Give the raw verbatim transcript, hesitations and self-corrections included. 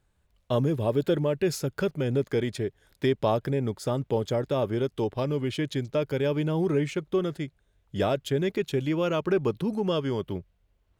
અમે વાવેતર માટે સખત મહેનત કરી છે, તે પાકને નુકસાન પહોંચાડતા અવિરત તોફાનો વિશે ચિંતા કર્યા વિના હું રહી શકતો નથી. યાદ છે ને કે છેલ્લી વાર આપણે બધું ગુમાવ્યું હતું.